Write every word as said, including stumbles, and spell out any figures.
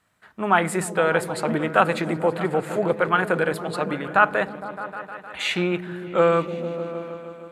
Nu mai există responsabilitate, ci dimpotrivă o fugă permanentă de responsabilitate și uh,